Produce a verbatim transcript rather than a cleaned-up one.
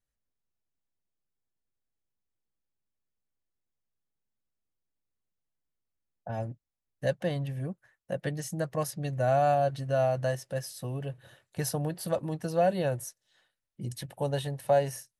Ah, depende, viu? Depende assim da proximidade, da, da espessura, porque são muitos, va- muitas variantes. E tipo, quando a gente faz